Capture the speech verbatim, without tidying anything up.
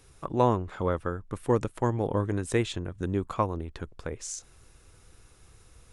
long, however, before the formal organization of the new colony took place.